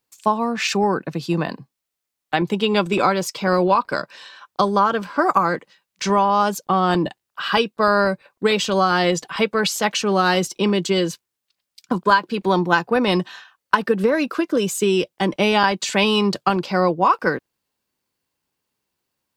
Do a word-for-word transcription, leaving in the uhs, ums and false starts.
far short of a human. I'm thinking of the artist Kara Walker. A lot of her art draws on hyper-racialized, hyper-sexualized images of Black people and Black women. I could very quickly see an A I trained on Kara Walker